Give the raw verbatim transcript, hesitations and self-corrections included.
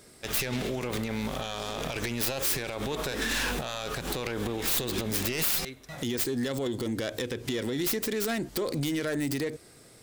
Тем уровнем э, организации работы, э, который был создан здесь. Если для Вольфганга это первый визит в Рязань, то генеральный директор